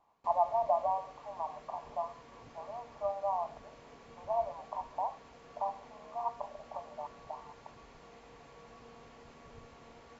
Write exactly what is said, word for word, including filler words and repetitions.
Abaganda baabituuma Mukasa olw'ensonga nti Lubaale Mukasa kwasinga okukolera ku bantu.